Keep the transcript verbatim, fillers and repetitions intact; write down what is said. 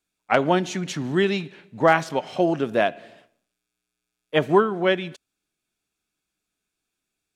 I want you to really grasp a hold of that. If we're ready to